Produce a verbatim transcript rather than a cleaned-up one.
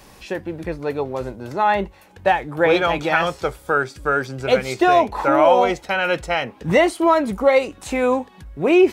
Should be because Lego wasn't designed that great, we don't I guess. count the first versions of it's anything. Still cool. They're always ten out of ten. This one's great too. We